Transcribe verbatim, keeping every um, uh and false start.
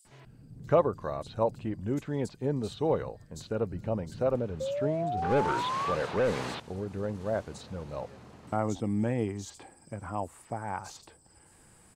Cover crops help keep nutrients in the soil instead of becoming sediment in streams and rivers when it rains or during rapid snowmelt. I was amazed at how fast